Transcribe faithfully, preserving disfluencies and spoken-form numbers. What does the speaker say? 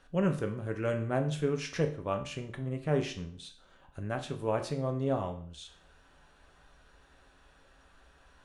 One of them had learned Mansfield's trick of answering communications, and that of writing on the arms.